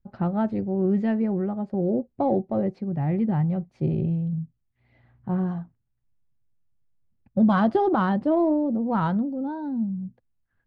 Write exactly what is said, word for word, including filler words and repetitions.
가가지고 의자 위에 올라가서 오빠 오빠 외치고 난리도 아니었지. 아, 어, 맞아, 맞아. 너 그거 아는구나.